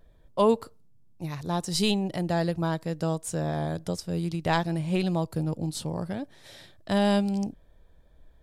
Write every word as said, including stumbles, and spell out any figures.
ook ja, laten zien en duidelijk maken dat, uh, dat we jullie daarin helemaal kunnen ontzorgen. Um,